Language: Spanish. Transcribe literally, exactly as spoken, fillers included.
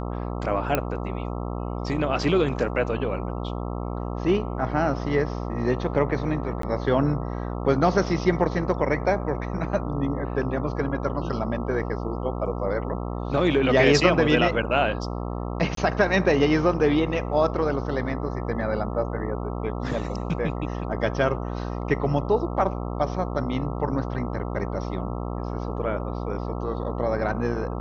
trabajarte a ti mismo. Sí, no, así lo interpreto yo al menos. Sí, ajá, así es. Y de hecho creo que es una interpretación, pues no sé si cien por ciento correcta, porque no, ni, tendríamos que meternos en la mente de Jesús, ¿no? Para saberlo. No, y lo, lo y que decíamos viene... de las verdades. Exactamente, y ahí es donde viene otro de los elementos, y te me adelantaste, fíjate, te, te, a cachar, que como todo par, pasa también por nuestra interpretación. Esa es otra, es otra, otra grande